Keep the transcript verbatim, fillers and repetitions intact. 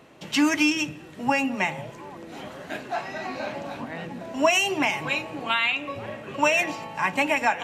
Judy Wingman. Wayne Man. Wayne Wayne. Wayne. I think I got it.